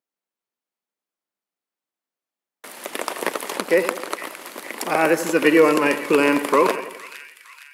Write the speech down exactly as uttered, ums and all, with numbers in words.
Okay, uh, this is a video on my Poulan Pro.